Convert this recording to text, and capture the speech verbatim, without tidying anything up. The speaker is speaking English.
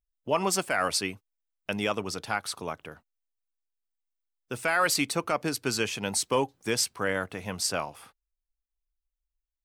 One was a Pharisee, and the other was a tax collector. The Pharisee took up his position and spoke this prayer to himself.